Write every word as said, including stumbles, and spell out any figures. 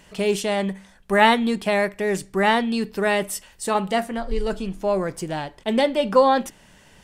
brand new characters, brand new threats, so I'm definitely looking forward to that. And then they go on to